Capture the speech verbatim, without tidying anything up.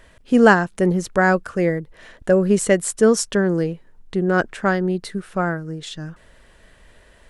He laughed, and his brow cleared, though he said still sternly, "Do not try me too far, Alicia."